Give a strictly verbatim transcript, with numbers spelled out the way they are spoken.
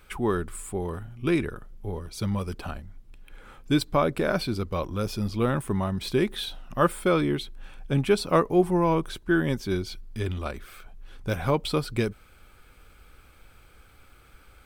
word for later or some other time. This podcast is about lessons learned from our mistakes, our failures, and just our overall experiences in life that helps us get